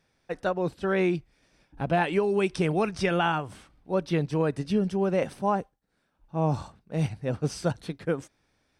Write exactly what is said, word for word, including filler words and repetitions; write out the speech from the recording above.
Double three about your weekend. What did you love? What did you enjoy? Did you enjoy that fight? Oh, man, that was such a good fight.